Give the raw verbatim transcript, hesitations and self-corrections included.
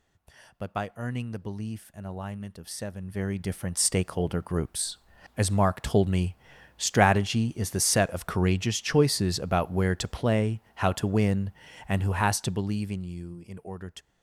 but by earning the belief and alignment of seven very different stakeholder groups. As Mark told me, strategy is the set of courageous choices about where to play, how to win, and who has to believe in you in order to